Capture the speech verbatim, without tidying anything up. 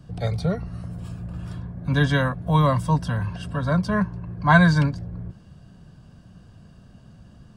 Enter. And there's your oil and filter. Just press enter. Mine isn't